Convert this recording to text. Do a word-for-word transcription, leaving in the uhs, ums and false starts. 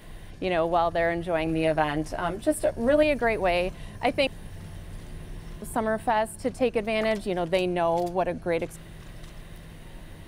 you know, while they're enjoying the event. Um, just a, really a great way, I think, Summerfest to take advantage. You know, they know what a great experience